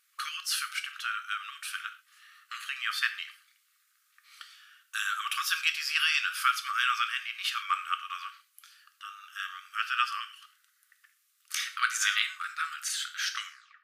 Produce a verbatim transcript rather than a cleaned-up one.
Codes für bestimmte ähm, Notfälle und kriegen die aufs Handy. Äh, aber trotzdem geht die Sirene, falls mal einer sein Handy nicht am Mann hat oder so, dann ähm, hört er das auch. Aber die Sirenen waren damals stumm.